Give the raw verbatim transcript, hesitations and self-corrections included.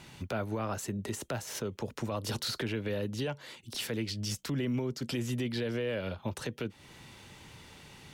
pas avoir assez d'espace pour pouvoir dire tout ce que j'avais à dire et qu'il fallait que je dise tous les mots, toutes les idées que j'avais euh, en très peu de temps.